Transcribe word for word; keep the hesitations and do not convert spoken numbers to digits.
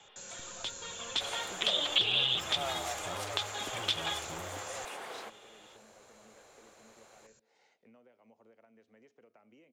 No de, a lo mejor de grandes medios, pero también